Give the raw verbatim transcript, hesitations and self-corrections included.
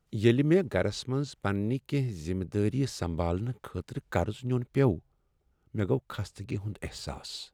ییٚلہ مےٚ گرس منٛز پننہ کینٛہہ ذمہٕ دٲریہٕ سمبھالنہٕ خٲطرٕ قرض نیُن پیوٚو، مےٚ گوٚو خستگی ہُند احساس۔